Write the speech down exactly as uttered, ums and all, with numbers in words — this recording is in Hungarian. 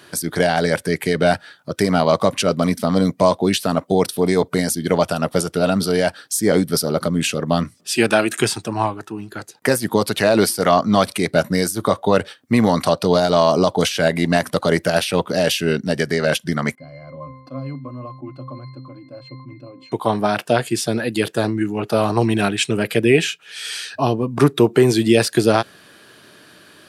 Ezük reál értékébe a témával kapcsolatban. Itt van velünk Palkó István, a Portfolio pénzügy rovatának vezető elemzője. Szia, üdvözöllek a műsorban. Szia Dávid, köszöntöm a hallgatóinkat. Kezdjük ott, hogyha először a nagy képet nézzük, akkor mi mondható el a lakossági megtakarítások első negyedéves dinamikájáról? Talán jobban alakultak a megtakarítások, mint ahogy sokan várták, hiszen egyértelmű volt a nominális növekedés. A bruttó pénzügyi eszköz